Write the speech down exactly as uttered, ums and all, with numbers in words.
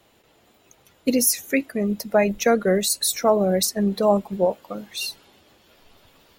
It is frequented by joggers, strollers and dog walkers.